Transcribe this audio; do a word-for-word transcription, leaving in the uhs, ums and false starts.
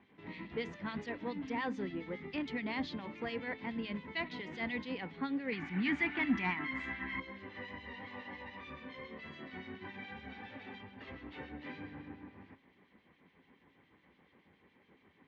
This concert will dazzle you with international flavor and the infectious energy of Hungary's music and dance.